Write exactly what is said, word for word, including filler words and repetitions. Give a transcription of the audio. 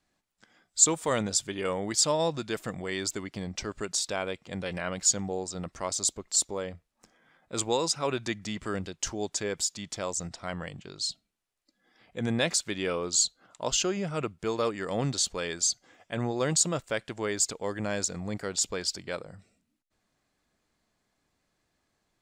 So far in this video, we saw all the different ways that we can interpret static and dynamic symbols in a process book display, as well as how to dig deeper into tooltips, details, and time ranges. In the next videos, I'll show you how to build out your own displays, and we'll learn some effective ways to organize and link our displays together.